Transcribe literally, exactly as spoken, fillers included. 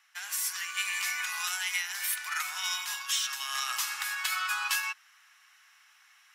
Счастливая в прошлом.